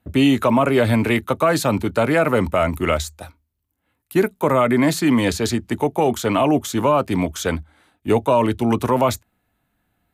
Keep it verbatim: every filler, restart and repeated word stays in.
Piika Maria-Henriikka Kaisan tytär Järvenpään kylästä. Kirkkoraadin esimies esitti kokouksen aluksi vaatimuksen, joka oli tullut rovasti